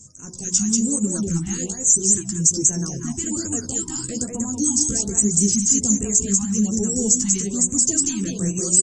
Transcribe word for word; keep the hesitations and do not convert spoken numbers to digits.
Почему направляют сахаринский канал? На первых этапах это помогло справиться с дефицитом пресной воды на полуострове, но спустя время появилась